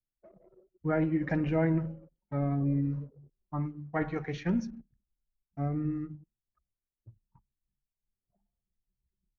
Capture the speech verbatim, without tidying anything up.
where you can join um, and write your questions. Um,